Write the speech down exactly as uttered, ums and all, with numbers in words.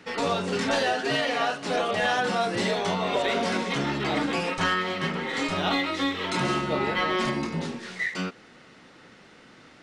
Cosas medias negras, pero mi alma se llevó. ¿Sí? ¿Ya?